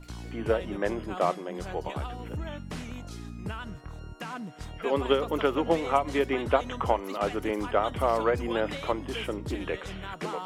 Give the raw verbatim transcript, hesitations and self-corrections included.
dieser immensen Datenmenge vorbereitet sind. Für unsere Untersuchung haben wir den DATCON, also den Data Readiness Condition Index, genutzt.